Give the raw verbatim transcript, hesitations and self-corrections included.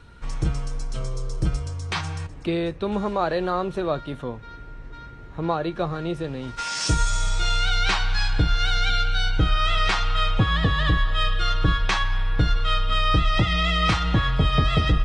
कि तुम हमारे नाम से वाकिफ हो, हमारी कहानी से नहीं।